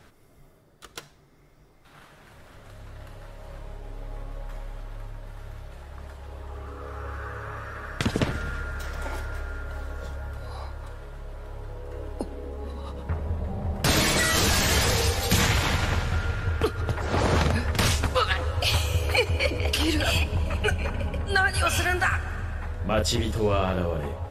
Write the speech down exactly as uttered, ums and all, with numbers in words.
待ち人は現れ